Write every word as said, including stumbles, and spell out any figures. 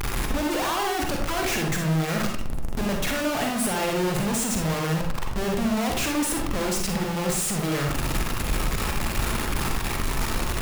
When the hour of departure drew near, the maternal anxiety of Missus Moreland will be naturally supposed to be most severe.